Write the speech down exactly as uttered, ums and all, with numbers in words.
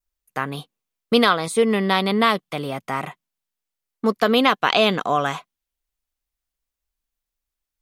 Tani. Minä olen synnynnäinen näyttelijätär. Mutta minäpä en ole.